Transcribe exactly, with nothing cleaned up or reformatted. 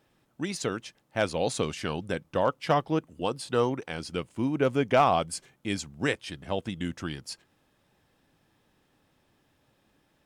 Research has also shown that dark chocolate, once known as the food of the gods, is rich in healthy nutrients.